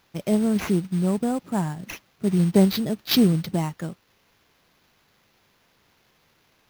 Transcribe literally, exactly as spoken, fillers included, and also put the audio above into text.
I ever received Nobel Prize for the invention of chewing tobacco.